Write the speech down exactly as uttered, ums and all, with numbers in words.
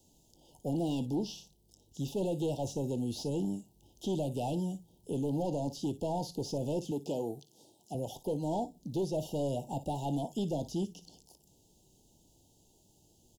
On a un Bush qui fait la guerre à Saddam Hussein, qui la gagne, et le monde entier pense que ça va être le chaos. Alors comment deux affaires apparemment identiques